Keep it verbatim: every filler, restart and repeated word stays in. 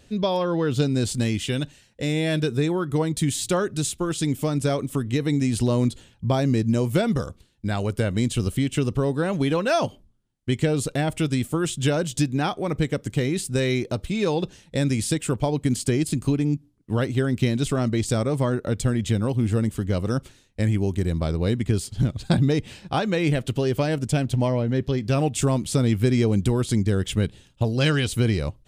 borrowers in this nation, and they were going to start dispersing funds out and forgiving these loans by mid-November. Now, what that means for the future of the program, we don't know. Because after the first judge did not want to pick up the case, they appealed, and the six Republican states, including right here in Kansas, where I'm based out of, our attorney general, who's running for governor, and he will get in, by the way, because I may I may have to play, if I have the time tomorrow, I may play Donald Trump sent a video endorsing Derek Schmidt. Hilarious video.